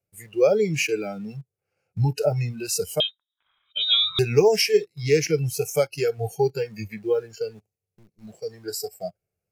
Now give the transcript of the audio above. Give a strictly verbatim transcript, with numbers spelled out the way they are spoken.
האינדיבידואליים שלנו מותאמים לשפה. זה לא שיש לנו שפה כי המוחות האינדיבידואליים שלנו מוכנים לשפה.